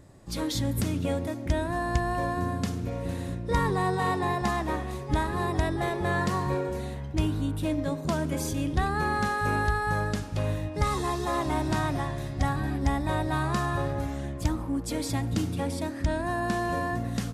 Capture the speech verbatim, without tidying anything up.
唱首自由的歌，啦啦啦啦啦啦啦啦啦啦，每一天都活得喜乐，啦啦啦啦啦啦啦啦啦啦，江湖就像一条小河。